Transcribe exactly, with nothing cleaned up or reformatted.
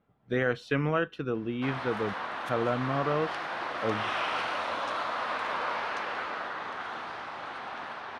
They are similar to the leaves of the palmettos of